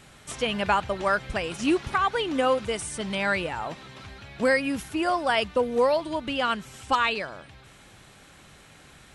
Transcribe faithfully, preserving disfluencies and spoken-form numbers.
About the workplace. You probably know this scenario where you feel like the world will be on fire